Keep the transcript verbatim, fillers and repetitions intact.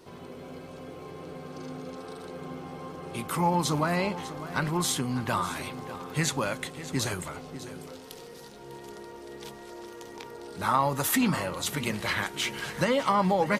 He crawls away and will soon die. His work is over. Now the females begin to hatch. They are more